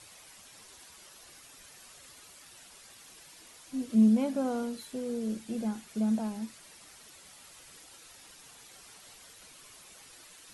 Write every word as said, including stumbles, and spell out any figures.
你你那个是一两两百？